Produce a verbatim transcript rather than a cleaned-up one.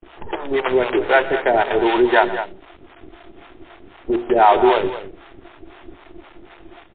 มีเงินหยุดราชการรู้หรือยังหยุดยาวด้วย